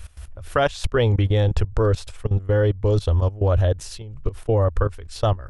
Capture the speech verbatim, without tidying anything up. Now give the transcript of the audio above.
A fresh spring began to burst from the very bosom of what had seemed before a perfect summer.